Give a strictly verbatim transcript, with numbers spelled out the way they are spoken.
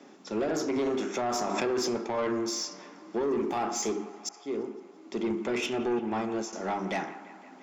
So let us begin to trust our fellow Singaporeans will impart said skill to the impressionable minors around them.